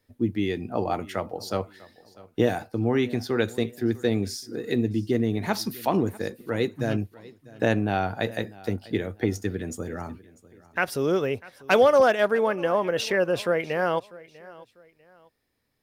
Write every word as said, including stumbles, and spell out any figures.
we'd be in a lot of trouble. So yeah, the more you can sort of think through things in the beginning and have some fun with it, right? Then, then uh, I, I think, you know, it pays dividends later on. Absolutely. I want to let everyone know, I'm going to share this right now.